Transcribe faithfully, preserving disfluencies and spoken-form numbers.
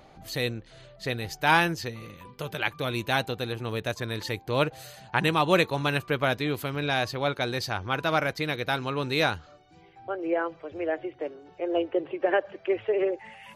se'n, se'n estan, se, tota l'actualitat, totes les novetats en el sector. Anem a veure com van els preparatius, ho fem en la seva alcaldessa. Marta Barrachina, què tal? Molt bon dia. Bon dia. Pues mira, sí estem en la intensitat que se,